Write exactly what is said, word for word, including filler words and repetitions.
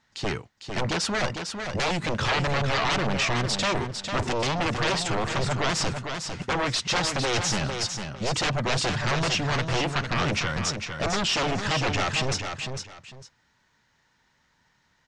Q. Q. And guess what? Guess what? Well, you can call them on your auto insurance too, with the Name the Price tool from Progressive. It works just the way it sounds. You tell Progressive how much you want to pay for car insurance, and they'll show you coverage options.